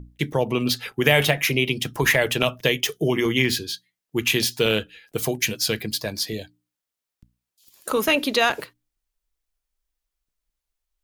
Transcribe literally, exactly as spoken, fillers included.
problems without actually needing to push out an update to all your users, which is the, the fortunate circumstance here. Cool. Thank you, Jack.